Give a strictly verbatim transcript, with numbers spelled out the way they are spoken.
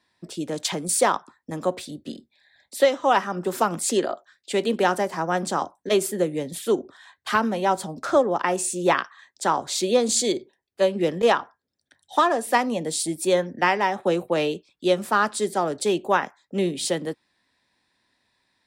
体的成效能够匹比，所以后来他们就放弃了，决定不要在台湾找类似的元素，他们要从克罗埃西亚找实验室跟原料，花了三年的时间，来来回回研发制造了这一罐女神的。